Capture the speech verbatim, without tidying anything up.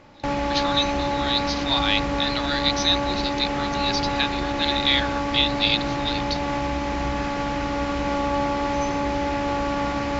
Returning boomerangs fly and are examples of the earliest heavier-than-air man-made flight.